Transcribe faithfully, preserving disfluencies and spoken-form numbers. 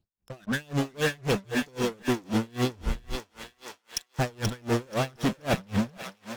ก่อนหน้านี้ก็ยังเห็นเป็นตัวปกติดีใครจะไปรู้ว่าคิดแบบนี้